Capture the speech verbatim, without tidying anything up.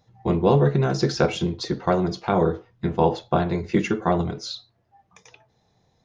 One well-recognised exception to Parliament's power involves binding future Parliaments.